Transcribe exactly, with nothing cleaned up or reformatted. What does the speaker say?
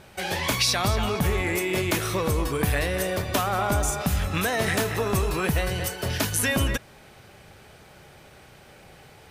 शाम भी खूब है, पास महबूब है जिंदगी।